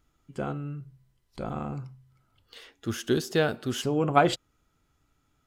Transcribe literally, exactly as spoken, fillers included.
dann da. Du stößt ja, du so ein reicht